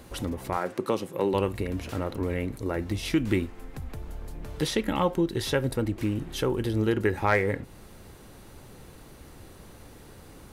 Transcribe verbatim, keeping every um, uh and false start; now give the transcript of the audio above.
Number five, because of a lot of games are not running like they should be. The signal output is seven twenty p, so it is a little bit higher.